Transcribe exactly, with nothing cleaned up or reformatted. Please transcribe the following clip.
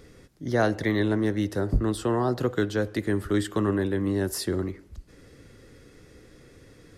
Gli altri nella mia vita non sono altro che oggetti che influiscono nelle mie azioni.